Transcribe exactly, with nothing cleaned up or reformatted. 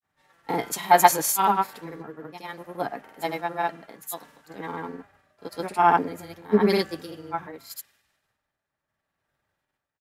And it has a soft, organic look. As I've read, it's down, it's withdrawn, I'm really getting more